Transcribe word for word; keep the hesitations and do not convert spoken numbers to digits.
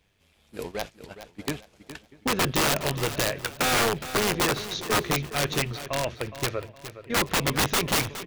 Little rap, little rap, be good, be good. With a deer on the deck, all previous stalking outings are forgiven. You're probably thinking,